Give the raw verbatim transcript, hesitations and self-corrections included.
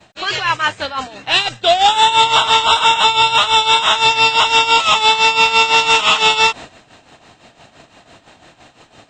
Quando a maçã na mão. É dois!